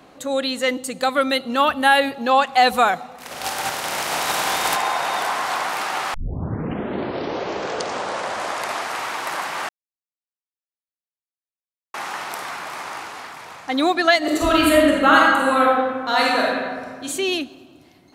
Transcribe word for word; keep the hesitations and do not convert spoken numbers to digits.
Tories into government. Not now, not ever. And you won't be letting the Tories in the back door either. You see,